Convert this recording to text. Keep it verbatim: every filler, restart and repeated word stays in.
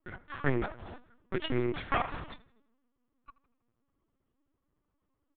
between us, which means trust.